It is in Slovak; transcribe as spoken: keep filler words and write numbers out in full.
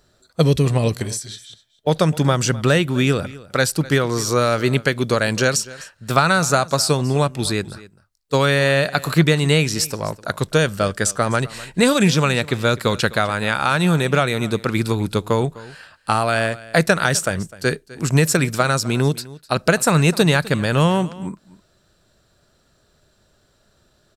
Lebo to už málo kedy slyšíš. Potom tu mám, že Blake Wheeler prestúpil z Winnipegu do Rangers, dvanásť zápasov nula plus jeden. To je, ako keby ani neexistoval. Ako to je veľké sklamanie. Nehovorím, že mali nejaké veľké očakávania a ani ho nebrali oni do prvých dvoch útokov, ale aj ten ice time, to je už necelých dvanásť minút, ale predsa len je to nejaké meno.